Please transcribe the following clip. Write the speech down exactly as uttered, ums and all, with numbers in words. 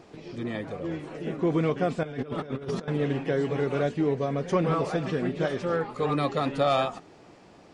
دنیای دەرەوە. کۆبوونەوەکانتان لەگەڵ هەرێستانی ئەمریکایی و بەڕێوەبەراتی ئۆباما چۆن هەڵسەنجێنی تا ئێستا؟ کۆبوونەوەکان تا